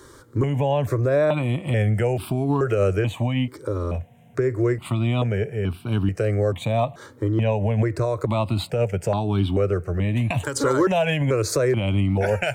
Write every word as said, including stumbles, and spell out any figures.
move on from that and, and go forward uh, this week. Uh, big week for them if everything works out. And, you know, when we talk about this stuff, it's always weather permitting. That's so right. We're not even going to say that anymore.